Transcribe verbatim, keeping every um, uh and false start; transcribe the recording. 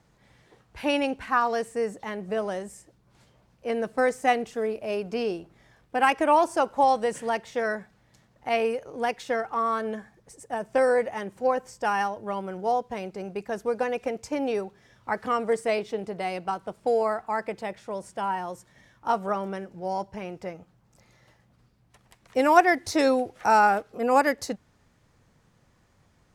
painting palaces and villas in the first century A D. But I could also call this lecture a lecture on uh, third and fourth style Roman wall painting, because we're going to continue our conversation today about the four architectural styles of Roman wall painting. In order to, uh, in order to